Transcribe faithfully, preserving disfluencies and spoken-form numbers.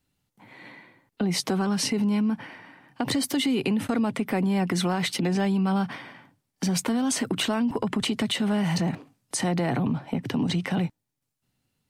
Listovala si v něm a přestože ji informatika nějak zvlášť nezajímala, zastavila se u článku o počítačové hře, C D ROM, jak tomu říkali.